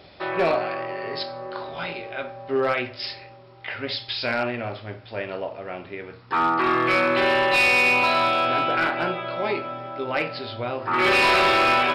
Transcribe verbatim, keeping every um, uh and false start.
You know, it's quite a bright, crisp sound, you know, as we're playing a lot around here with, and, and quite light as well.